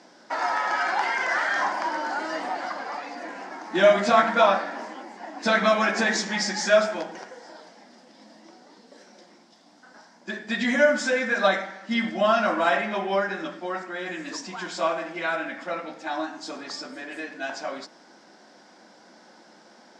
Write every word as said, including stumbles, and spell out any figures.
You know, we talk about talk about what it takes to be successful. Did, did you hear him say that, like, he won a writing award in the fourth grade and his teacher saw that he had an incredible talent and so they submitted it and that's how he...